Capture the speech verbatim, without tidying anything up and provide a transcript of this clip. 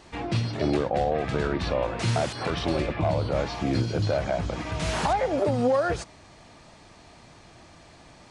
And we're all very sorry. I personally apologize to you that that happened. I am the worst.